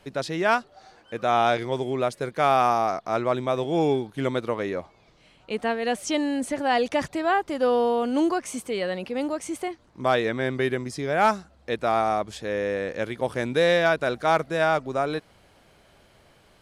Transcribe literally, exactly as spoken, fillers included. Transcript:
Eta seia, eta egingo dugu lasterka albalin badugu kilometro gehiago. Eta beraz, zien zer da, elkarte bat edo nungo existe jadanik, hemengo existe? Bai, hemen behiren bizi gara, eta herriko jendea eta elkartea, gudale.